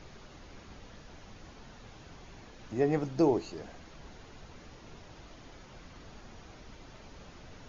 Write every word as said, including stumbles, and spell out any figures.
Я не в духе.